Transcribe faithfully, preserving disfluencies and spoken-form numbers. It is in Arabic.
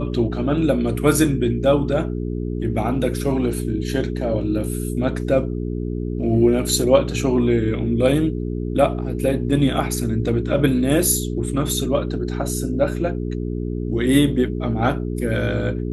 وكمان لما توازن بين ده وده، يبقى عندك شغل في الشركة ولا في مكتب ونفس الوقت شغل اونلاين، لا هتلاقي الدنيا احسن. انت بتقابل ناس وفي نفس الوقت بتحسن دخلك، وايه بيبقى معاك